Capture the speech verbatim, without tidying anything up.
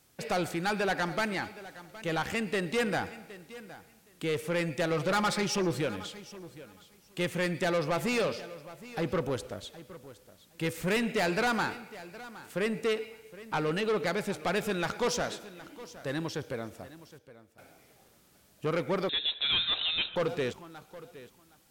hasta el final de la campaña, que la gente entienda que frente a los dramas hay soluciones, que frente a los vacíos hay propuestas, que frente al drama, frente a lo negro que a veces parecen las cosas, tenemos esperanza. Yo recuerdo con las Cortes